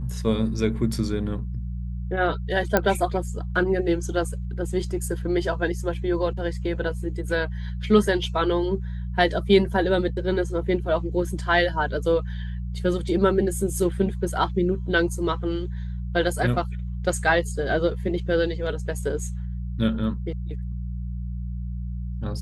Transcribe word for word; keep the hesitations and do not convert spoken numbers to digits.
Das war sehr cool zu sehen, ja. Ja, ja, ich glaube, das ist auch das Angenehmste, das, das Wichtigste für mich, auch wenn ich zum Beispiel Yoga-Unterricht gebe, dass sie diese Schlussentspannung halt auf jeden Fall immer mit drin ist und auf jeden Fall auch einen großen Teil hat. Also ich versuche die immer mindestens so fünf bis acht Minuten lang zu machen, weil das Ja, einfach das Geilste, also finde ich persönlich immer das Beste ist. ja, ja. Definitiv. Ja,